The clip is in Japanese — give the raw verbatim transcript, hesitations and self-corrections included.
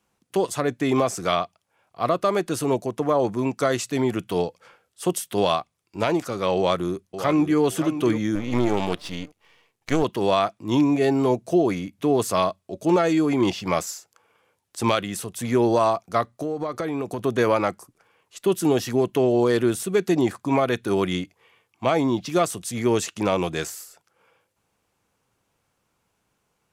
とされていますが、改めてその言葉を分解してみると、卒とは何かが終わる、完了するという意味を持ち、行とは人間の行為、動作、行いを意味します。つまり卒業は学校ばかりのことではなく、一つの仕事を終えるすべてに含まれており、毎日が卒業式なのです。